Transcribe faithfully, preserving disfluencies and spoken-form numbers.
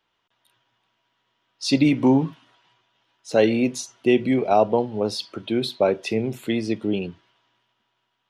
Sidi Bou Said's debut album was produced by Tim Friese-Greene.